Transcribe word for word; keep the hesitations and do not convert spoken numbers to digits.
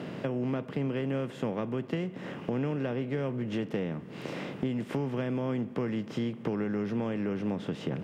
où MaPrimeRénov' sont rabotés au nom de la rigueur budgétaire. Il faut vraiment une politique pour le logement et le logement social.